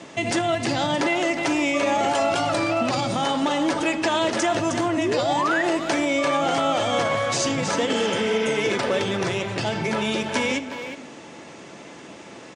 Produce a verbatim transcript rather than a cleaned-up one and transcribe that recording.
जो ध्यान किया महामंत्र का जब गुणगान किया, शीतल पल में अग्नि की